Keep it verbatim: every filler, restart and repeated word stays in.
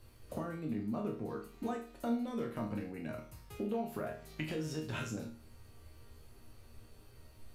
Acquiring a new motherboard, like another company we know. Well, don't fret, because it doesn't.